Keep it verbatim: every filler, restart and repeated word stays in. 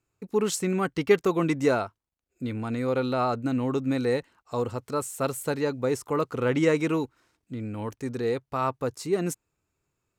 Purush cinema ticket ತಗೊಂಡಿದ್ಯಾ? ನಿಮ್ಮನೆಯೋರೆಲ್ಲ ಅದ್ನ ನೋಡುದ್ಮೇಲೆ ಅವ್ರ್ ಹತ್ರ ಸರ್ಸರ್ಯಾಗ್ ಬೈಸ್ಕೊಳಕ್ ರೆಡಿಯಾಗಿರು, ನಿನ್ ನೋಡ್ತಿದ್ರೆ ಪಾಪಚ್ಚಿ ಅನ್ಸ್.